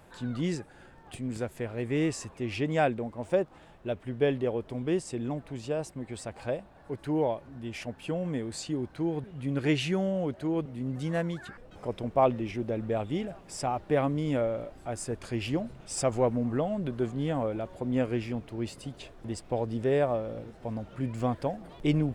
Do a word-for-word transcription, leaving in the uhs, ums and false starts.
qui me disent « tu nous as fait rêver, c'était génial ». Donc en fait, la plus belle des retombées, c'est l'enthousiasme que ça crée autour des champions, mais aussi autour d'une région, autour d'une dynamique. Quand on parle des Jeux d'Albertville, ça a permis euh, à cette région, Savoie-Mont-Blanc, de devenir euh, la première région touristique des sports d'hiver euh, pendant plus de vingt ans et nous